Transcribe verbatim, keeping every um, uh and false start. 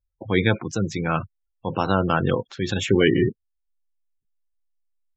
我应该不正经啊，我把她的男友推下去卫浴。